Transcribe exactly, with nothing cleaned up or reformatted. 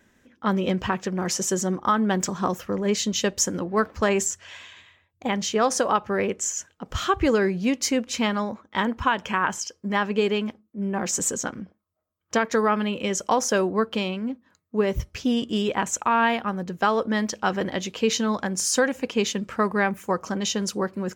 on the impact of narcissism on mental health, relationships, and the workplace. And she also operates a popular YouTube channel and podcast, Navigating Narcissism. Doctor Ramani is also working with P E S I on the development of an educational and certification program for clinicians working with